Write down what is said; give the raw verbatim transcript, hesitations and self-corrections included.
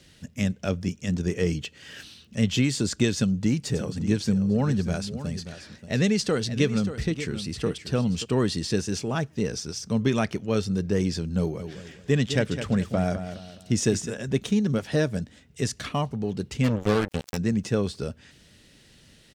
and of the end of the age. And Jesus gives them details and gives them warnings about some things. And then he starts giving them pictures. He starts telling them stories. He says, it's like this. It's going to be like it was in the days of Noah. Then in chapter twenty-five, he says, the kingdom of heaven is comparable to ten virgins. And then he tells the